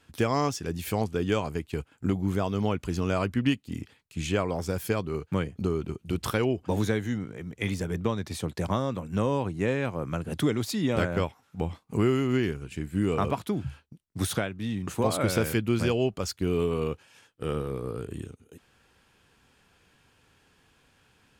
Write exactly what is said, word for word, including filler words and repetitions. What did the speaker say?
terrain. C'est la différence d'ailleurs avec le gouvernement et le président de la République qui, qui gèrent leurs affaires de, oui. de, de, de très haut. Bon, vous avez vu, Elisabeth Borne était sur le terrain, dans le Nord, hier, malgré tout, elle aussi. Hein, D'accord. Bon. Oui, oui, oui, j'ai vu... Euh, Un partout. Vous serez Albi une fois. Je pense que ça euh, fait deux zéro ouais. parce que... Euh,